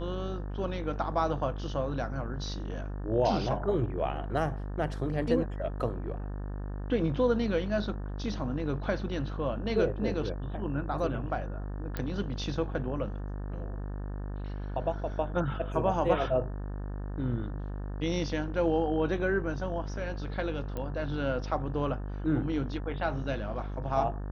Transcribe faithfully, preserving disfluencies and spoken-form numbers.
呃，坐那个大巴的话，至少两个小时起。哇，那更远，那那成田真的是更远。对，你坐的那个应该是机场的那个快速电车，那个那个时速能达到两百的，那肯定是比汽车快多了的。好吧，好吧，嗯，好吧，好吧。嗯，行行行，这我我这个日本生活虽然只开了个头，但是差不多了，嗯、我们有机会下次再聊吧，好不好？好